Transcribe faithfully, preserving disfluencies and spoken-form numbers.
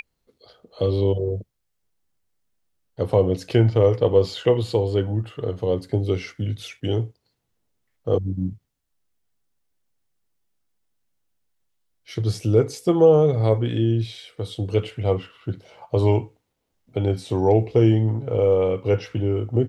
Also, ja, vor allem als Kind halt, aber es, ich glaube, es ist auch sehr gut, einfach als Kind solche Spiele zu spielen. Ähm, ich glaube, das letzte Mal habe ich, was für ein Brettspiel habe ich gespielt? Also, wenn jetzt so Role-Playing, äh, Brettspiele